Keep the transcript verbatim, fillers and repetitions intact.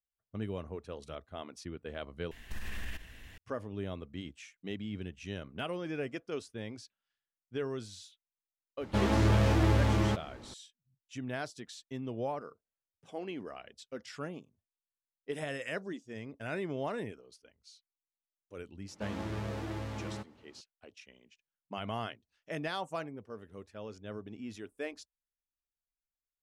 Let me go on hotels dot com and see what they have available. Preferably on the beach, maybe even a gym. Not only did I get those things, there was a exercise, gymnastics in the water, pony rides, a train. It had everything, and I didn't even want any of those things. But at least I knew, just in case I changed my mind. And now finding the perfect hotel has never been easier, thanks